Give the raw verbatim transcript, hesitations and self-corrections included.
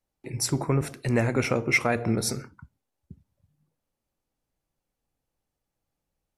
in Zukunft energischer beschreiten müssen.